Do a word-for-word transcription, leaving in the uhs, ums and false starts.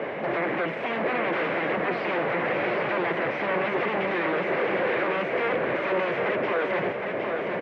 representa el noventa y cuatro por ciento de las acciones criminales en este semestre que es